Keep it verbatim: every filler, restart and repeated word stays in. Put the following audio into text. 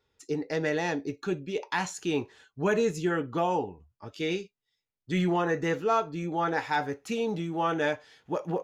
In M L M, it could be asking, what is your goal? Okay. Do you want to develop? Do you want to have a team? Do you want to, what, what,